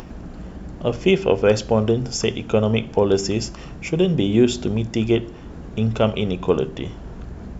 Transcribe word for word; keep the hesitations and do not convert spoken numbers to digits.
a fifth of respondents said economic policies shouldn't be used to mitigate income inequality